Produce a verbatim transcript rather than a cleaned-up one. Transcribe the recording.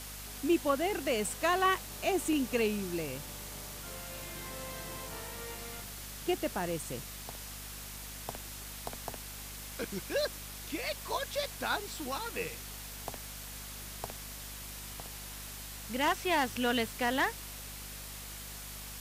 Mi poder de escala es increíble. ¿Qué te parece? ¡Qué coche tan suave! Gracias, Lola Escala.